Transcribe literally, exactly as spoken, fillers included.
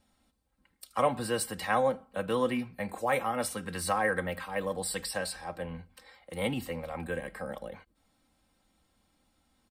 I don't possess the talent, ability, and quite honestly the desire to make high-level success happen in anything that I'm good at currently.